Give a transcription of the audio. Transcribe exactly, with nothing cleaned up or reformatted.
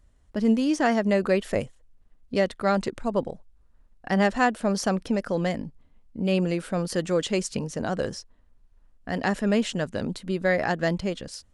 But in these I have no great faith, yet grant it probable, and have had from some chemical men, namely from Sir George Hastings and others, an affirmation of them to be very advantageous.